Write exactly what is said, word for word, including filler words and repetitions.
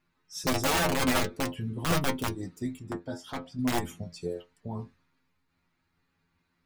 César remettant une grande notoriété qui dépasse rapidement les frontières.